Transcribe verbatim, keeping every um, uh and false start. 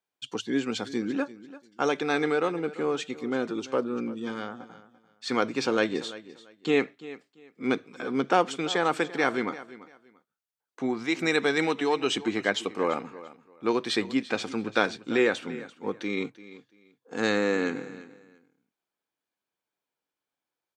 υποστηρίζουμε σε αυτή τη δουλειά, αλλά και να ενημερώνουμε πιο συγκεκριμένα τέλος πάντων για σημαντικές αλλαγές. Και με, μετά στην ουσία αναφέρει τρία βήματα που δείχνει, ρε παιδί μου, ότι όντως υπήρχε κάτι στο πρόγραμμα λόγω της εγκύτητας αυτών που τάζει. Λέει, ας πούμε, ότι ε,